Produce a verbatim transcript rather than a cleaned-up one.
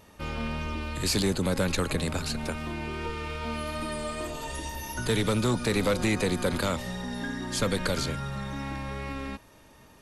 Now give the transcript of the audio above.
इसलिए तू मैदान छोड़ के नहीं भाग सकता। तेरी बंदूक, तेरी वर्दी, तेरी तनख्वाह सब एक कर्ज है।